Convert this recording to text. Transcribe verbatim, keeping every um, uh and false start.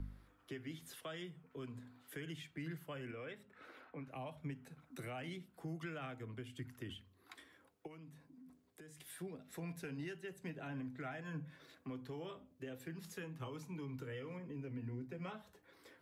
gewichtsfrei und völlig spielfrei läuft und auch mit drei Kugellagern bestückt ist. Und das fu- funktioniert jetzt mit einem kleinen Motor, der fünfzehntausend Umdrehungen in der Minute macht